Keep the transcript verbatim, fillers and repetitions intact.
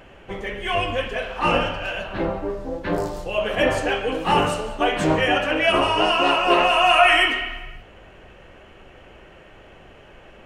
Mit dem Jungen der Alte, vor Behetzter und Hass, eins kehrte dir heim.